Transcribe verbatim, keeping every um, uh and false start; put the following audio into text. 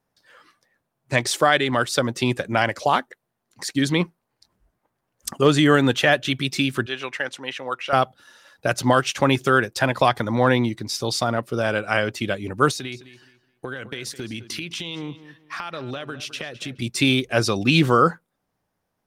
Next Friday, March seventeenth at nine o'clock. Excuse me. Those of you who are in the chat, G P T for Digital Transformation Workshop, that's March twenty-third at ten o'clock in the morning. You can still sign up for that at I O T dot university. We're going to basically be teaching how to leverage Chat G P T as a lever